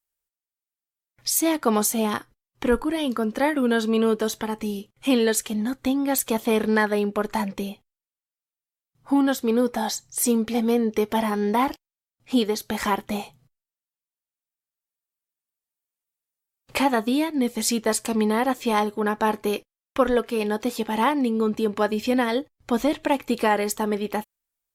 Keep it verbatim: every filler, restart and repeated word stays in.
Sea como sea, procura encontrar unos minutos para ti, en los que no tengas que hacer nada importante. Unos minutos simplemente para andar y despejarte. Cada día necesitas caminar hacia alguna parte, por lo que no te llevará ningún tiempo adicional poder practicar esta meditación.